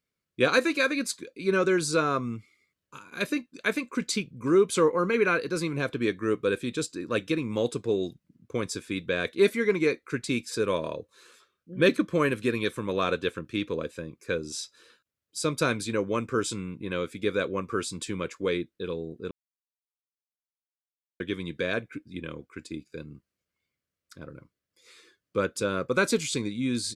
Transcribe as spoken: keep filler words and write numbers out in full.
Yeah, I think I think it's, you know, there's um I think I think critique groups, or or maybe not, it doesn't even have to be a group, but if you just like getting multiple points of feedback, if you're going to get critiques at all, make a point of getting it from a lot of different people, I think, because sometimes, you know, one person, you know, if you give that one person too much weight, it'll it'll they're giving you bad, you know, critique, then I don't know. But uh but that's interesting that you use